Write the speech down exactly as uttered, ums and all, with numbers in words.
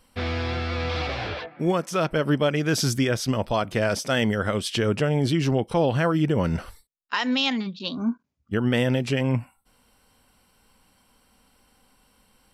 What's up, everybody? This is the S M L Podcast. I am your host, Joe. Joining as usual, Cole. How are you doing? I'm managing. You're managing?